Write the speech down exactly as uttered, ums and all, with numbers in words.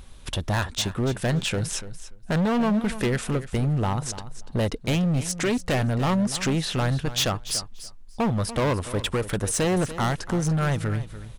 After that she grew adventurous, and no longer fearful of being lost, led Amy straight down a long street lined with shops, almost all of which were for the sale of articles in ivory.